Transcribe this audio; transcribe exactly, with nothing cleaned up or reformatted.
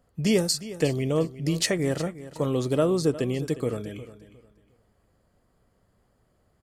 Díaz terminó dicha guerra con los grados de teniente coronel.